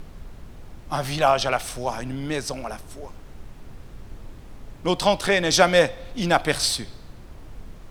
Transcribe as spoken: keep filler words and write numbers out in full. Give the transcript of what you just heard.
Un village à la fois, une maison à la fois. Notre entrée n'est jamais inaperçue.